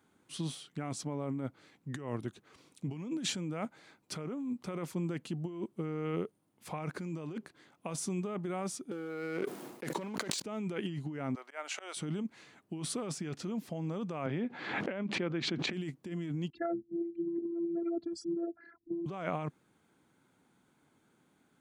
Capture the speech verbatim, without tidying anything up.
olumsuz yansımalarını gördük. Bunun dışında tarım tarafındaki bu e, farkındalık aslında biraz e, ekonomik açıdan da ilgi uyandırdı. Yani şöyle söyleyeyim, uluslararası yatırım fonları dahi emtiada işte çelik, demir, nikel gibi ürünlerin ötesinde buğday, arpa